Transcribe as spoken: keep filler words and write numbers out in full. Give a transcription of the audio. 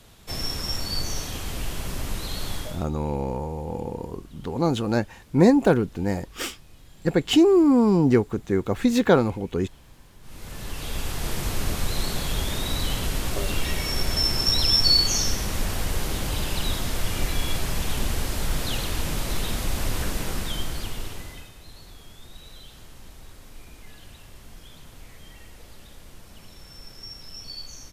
あのー、どうなんでしょうね。メンタルってね、やっぱり筋力っていうかフィジカルの方と一緒。